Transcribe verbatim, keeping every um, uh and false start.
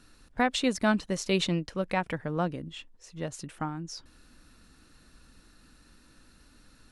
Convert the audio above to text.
Perhaps she has gone to the station to look after her luggage, suggested Franz.